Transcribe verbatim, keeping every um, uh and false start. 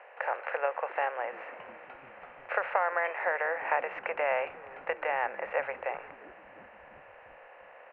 Come for local families. For farmer and herder, Hattiescaday, the dam is everything.